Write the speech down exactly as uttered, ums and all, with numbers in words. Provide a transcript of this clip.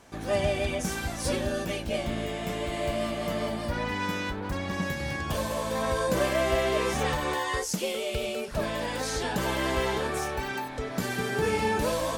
Place to begin. Always asking questions. We're